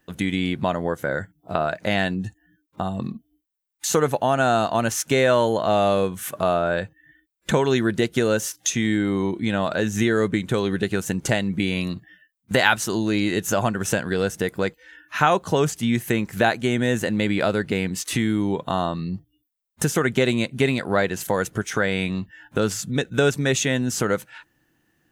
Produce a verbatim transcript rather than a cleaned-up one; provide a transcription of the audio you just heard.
of Duty Modern Warfare, uh, and um, sort of on a on a scale of uh, totally ridiculous to, you know, a zero being totally ridiculous and ten being the absolutely it's one hundred percent realistic. Like, how close do you think that game is, and maybe other games, to um, to sort of getting it getting it right as far as portraying those those missions, sort of